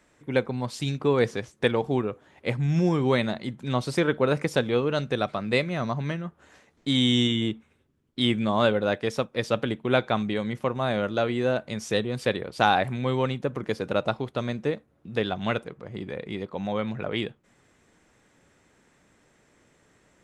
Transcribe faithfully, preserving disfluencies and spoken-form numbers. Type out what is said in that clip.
película como cinco veces, te lo juro. Es muy buena. Y no sé si recuerdas que salió durante la pandemia, más o menos. Y, y no, de verdad que esa, esa película cambió mi forma de ver la vida en serio, en serio. O sea, es muy bonita porque se trata justamente de la muerte, pues, y de, y de cómo vemos la vida.